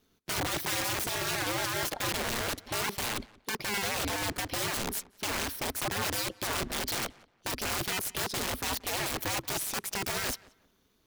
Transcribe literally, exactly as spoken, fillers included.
You can even schedule your first period for up to sixty days.